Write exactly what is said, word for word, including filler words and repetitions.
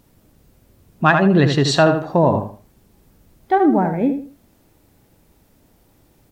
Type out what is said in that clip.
My English is so poor. Don't worry.